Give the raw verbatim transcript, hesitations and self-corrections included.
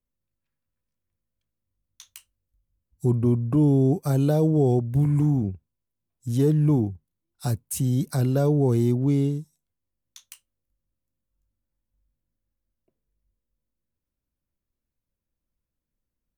òdòdó aláwọ̀ búlúù, yẹ́lò àti aláwọ̀ ewé.